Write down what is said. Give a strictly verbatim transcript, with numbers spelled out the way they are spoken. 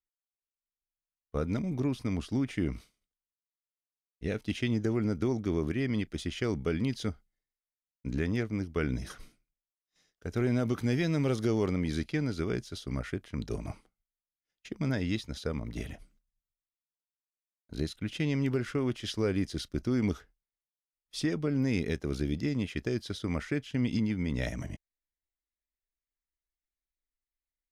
По одному грустному случаю я в течение довольно долгого времени посещал больницу для нервных больных, которая на обыкновенном разговорном языке называется сумасшедшим домом, чем она и есть на самом деле. За исключением небольшого числа лиц испытуемых, все больные этого заведения считаются сумасшедшими и невменяемыми.